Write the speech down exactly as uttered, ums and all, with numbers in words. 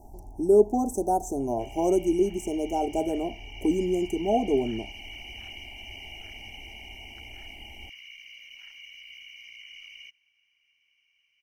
Léopold Sédar Senghor horoji leydi Sénégal gadano ko yimyanke mawɗo wonno.